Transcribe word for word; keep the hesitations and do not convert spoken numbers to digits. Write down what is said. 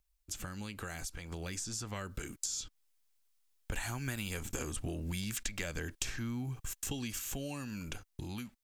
firmly grasping the laces of our boots. But how many of those will weave together two fully formed loops